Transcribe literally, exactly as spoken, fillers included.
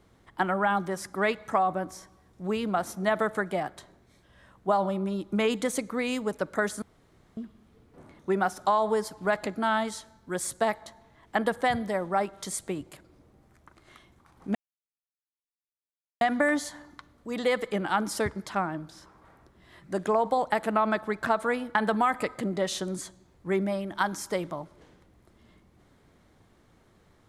And around this great province, we must never forget, while we may, may disagree with the person, we must always recognize, respect, and defend their right to speak. Members, we live in uncertain times. The global economic recovery and the market conditions remain unstable.